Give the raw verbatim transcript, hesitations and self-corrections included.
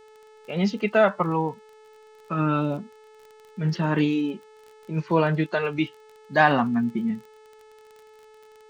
kayaknya sih kita perlu uh, mencari info lanjutan lebih dalam nantinya.